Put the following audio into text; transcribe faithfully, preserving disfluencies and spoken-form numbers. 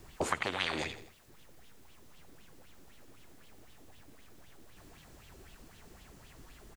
فاكرها ايه؟